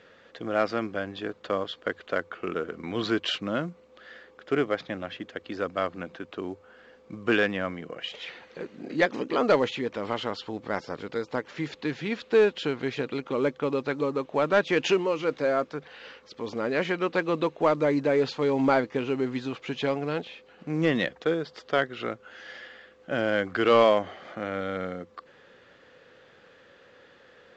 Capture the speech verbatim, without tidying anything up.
Tym razem będzie to spektakl muzyczny, który właśnie nosi taki zabawny tytuł Byle nie o miłości. Jak wygląda właściwie ta wasza współpraca? Czy to jest tak fifty fifty, czy wy się tylko lekko do tego dokładacie, czy może teatr z Poznania się do tego dokłada i daje swoją markę, żeby widzów przyciągnąć? Nie, nie. To jest tak, że e, gro e,